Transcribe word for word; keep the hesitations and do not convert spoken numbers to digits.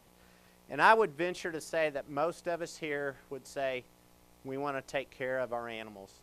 And I would venture to say that most of us here would say we want to take care of our animals.